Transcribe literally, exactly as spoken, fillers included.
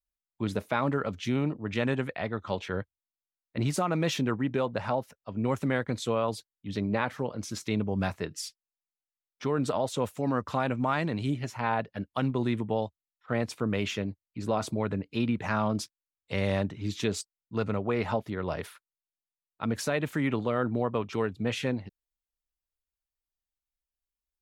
who is the founder of June Regenerative Agriculture, and he's on a mission to rebuild the health of North American soils using natural and sustainable methods. Jordan's also a former client of mine, and he has had an unbelievable transformation. He's lost more than eighty pounds, and he's just living a way healthier life. I'm excited for you to learn more about Jordan's mission.